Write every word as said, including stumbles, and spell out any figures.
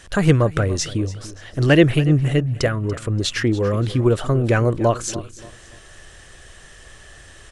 tie him up by his heels, and let him hang head downward from this tree whereon he would have hung gallant Locksley.